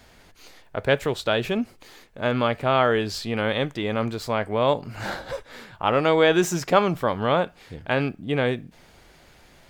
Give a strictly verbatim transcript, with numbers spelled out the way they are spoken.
a petrol station and my car is, you know, empty, and I'm just like, well, I don't know where this is coming from, right? Yeah. And, you know,